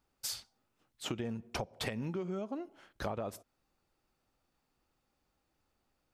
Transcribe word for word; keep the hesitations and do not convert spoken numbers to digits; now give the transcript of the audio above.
zu den Top Ten gehören, gerade als